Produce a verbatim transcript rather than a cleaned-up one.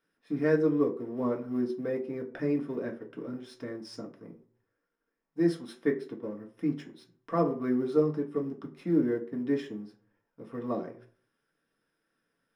She had the look of one who is making a painful effort to understand something. This was fixed upon her features, and probably resulted from the peculiar conditions of her life.